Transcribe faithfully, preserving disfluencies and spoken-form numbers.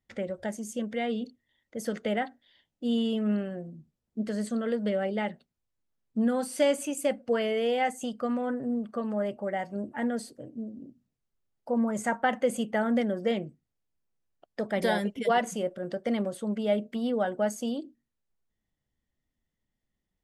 pero casi siempre ahí, de soltera, y mm, entonces uno los ve bailar. No sé si se puede así como, como decorar a nos, como esa partecita donde nos den. Tocaría Ya averiguar entiendo. si de pronto tenemos un V I P o algo así.